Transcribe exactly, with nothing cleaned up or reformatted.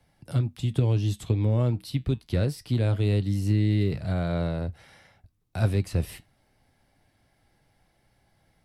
un petit enregistrement, un petit podcast qu'il a réalisé à, avec sa fille.